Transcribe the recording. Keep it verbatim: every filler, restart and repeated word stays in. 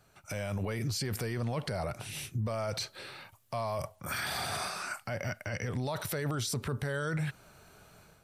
and wait and see if they even looked at it. But uh, I, I, luck favors the prepared.